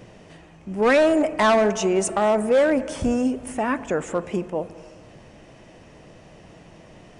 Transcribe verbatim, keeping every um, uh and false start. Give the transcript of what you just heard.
Brain allergies are a very key factor for people.